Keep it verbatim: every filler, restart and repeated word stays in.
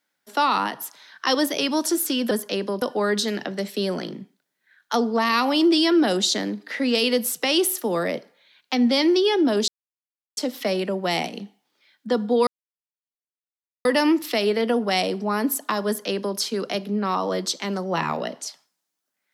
thoughts, I was able to see was able the origin of the feeling. Allowing the emotion created space for it, and then the emotion to fade away. The boredom faded away once I was able to acknowledge and allow it.